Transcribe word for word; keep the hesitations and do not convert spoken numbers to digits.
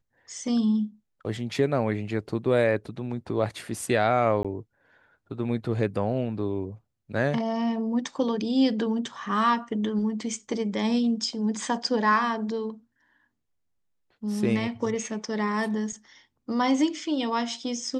Sim. Hoje em dia não, hoje em dia tudo é tudo muito artificial, tudo muito redondo, né? É muito colorido, muito rápido, muito estridente, muito saturado, hum, Sim, né? Cores saturadas. Mas enfim, eu acho que isso